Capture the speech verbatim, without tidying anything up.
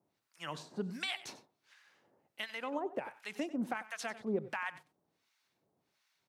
you know, submit. And they don't like that. They think, in fact, that's actually a bad